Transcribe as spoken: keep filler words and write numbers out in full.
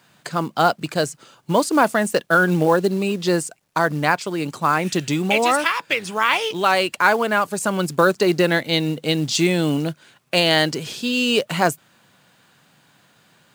come up because most of my friends that earn more than me just are naturally inclined to do more. It just happens, right? Like, I went out for someone's birthday dinner in, in June, and he has